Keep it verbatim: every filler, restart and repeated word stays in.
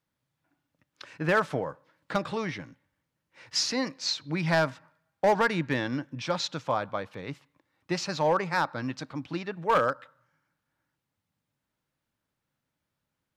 Therefore, conclusion, since we have already been justified by faith, this has already happened, it's a completed work,